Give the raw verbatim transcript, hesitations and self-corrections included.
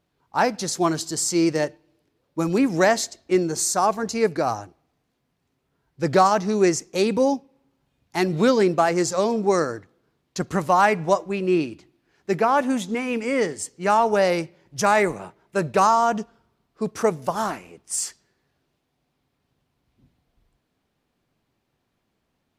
I just want us to see that when we rest in the sovereignty of God, the God who is able and willing by His own word to provide what we need, the God whose name is Yahweh Jireh, the God who provides.